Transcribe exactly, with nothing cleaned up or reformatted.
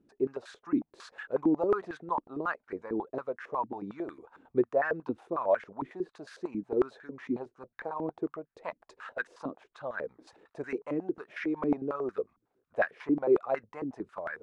in the streets, and although it is not likely they will ever trouble you, Madame Defarge wishes to see those whom she has the power to protect at such times, to the end that she may know them, that she may identify them.